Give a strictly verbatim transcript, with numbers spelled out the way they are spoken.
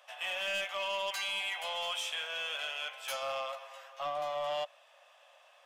Jego miłosierdzia.